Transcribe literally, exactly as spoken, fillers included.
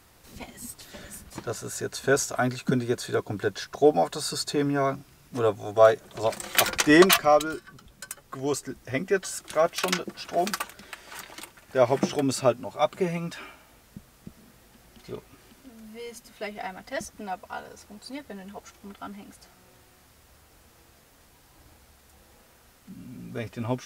Fest, fest. Das ist jetzt fest. Eigentlich könnte ich jetzt wieder komplett Strom auf das System jagen. Oder wobei, also auf dem Kabelgewurstel hängt jetzt gerade schon Strom. Der Hauptstrom ist halt noch abgehängt. So. Willst du vielleicht einmal testen, ob alles funktioniert, wenn du den Hauptstrom dranhängst? Wenn ich den Hauptstrom